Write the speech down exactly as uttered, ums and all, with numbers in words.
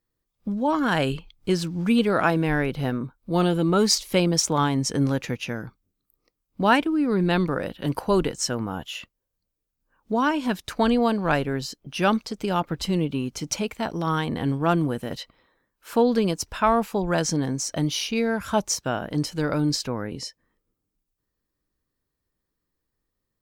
Why is "Reader, I married him" one of the most famous lines in literature? Why do we remember it and quote it so much? Why have twenty-one writers jumped at the opportunity to take that line and run with it, folding its powerful resonance and sheer chutzpah into their own stories?